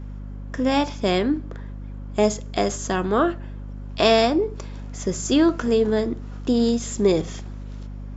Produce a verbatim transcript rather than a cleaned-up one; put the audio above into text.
Claire Tham, S S Sarma and Cecil Clementi Smith.